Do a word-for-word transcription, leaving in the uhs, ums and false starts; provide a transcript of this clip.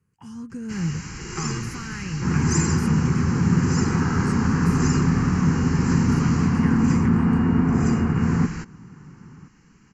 All good. All fine.